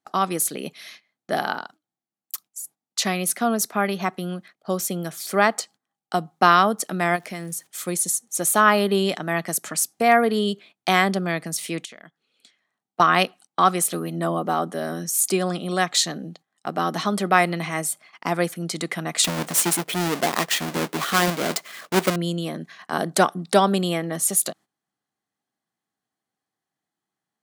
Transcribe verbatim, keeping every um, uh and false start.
obviously, the Chinese Communist Party have been posing a threat about Americans' free society, America's prosperity, and Americans' future. By, obviously, we know about the stealing election, about the Hunter Biden has everything to do connection with the C C P, that actually they're behind it, with the Dominion, uh, do- Dominion system.